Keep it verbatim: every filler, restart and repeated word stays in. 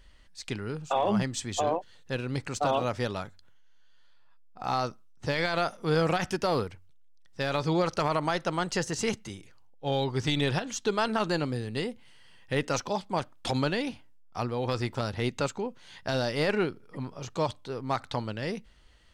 skilurðu, svona á heimsvísu á. Þeir eru miklu stærra félag að þegar að, við höfum rætt þetta áður þegar að þú ert að fara að mæta Manchester City og þínir helstu menn hann inn á miðunni heita Scott McTominay alveg óháð því hvað þeir heita sko eða eru Scott McTominay